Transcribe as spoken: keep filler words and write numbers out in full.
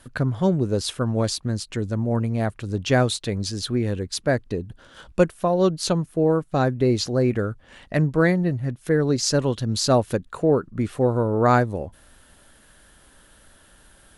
come home with us from Westminster the morning after the joustings as we had expected, but followed some four or five days later, and Brandon had fairly settled himself at court before her arrival.